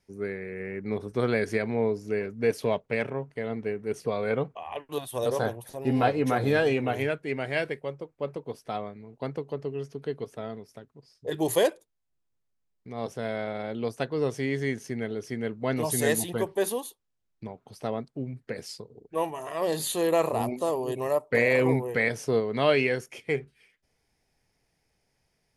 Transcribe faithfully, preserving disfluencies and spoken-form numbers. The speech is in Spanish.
de, nosotros le decíamos de, de suaperro, que eran de, de suadero. Ah, los de O suadero me sea, gustan ima- mucho, imagina, güey. imagínate, imagínate cuánto, cuánto costaban, ¿no? ¿Cuánto, cuánto crees tú que costaban los tacos? ¿El buffet? No, o sea, los tacos así, sin, sin el, sin el, bueno, No sin el sé, buffet. cinco pesos. No, costaban un peso, güey. No mames, eso era Un, rata, güey, no un, era pe- perro, un güey. peso. No, y es que